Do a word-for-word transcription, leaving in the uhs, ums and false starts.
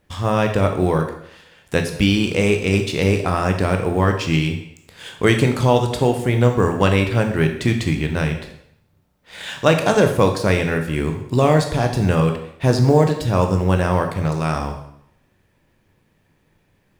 bahai dot org. That's B A H A I dot O R G. Or you can call the toll-free number one eight hundred two two unite. Like other folks I interview, Lars Patenaude has more to tell than one hour can allow.